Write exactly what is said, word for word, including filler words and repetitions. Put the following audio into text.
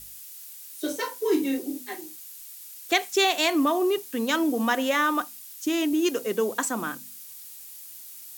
so sappoyde ummani chrétien en mawnittu ñalngu Mariama ceeniiɗo e dow asaman